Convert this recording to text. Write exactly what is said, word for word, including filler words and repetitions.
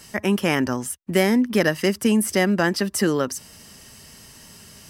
and candles. Then get a fifteen-stem bunch of tulips